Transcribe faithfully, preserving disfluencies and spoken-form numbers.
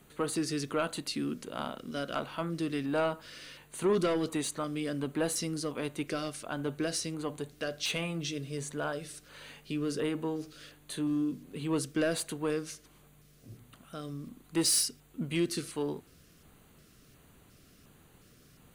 expresses his gratitude uh, that Alhamdulillah, through Dawat Islami and the blessings of i'tikaf and the blessings of the, that change in his life, he was able to, he was blessed with um, this beautiful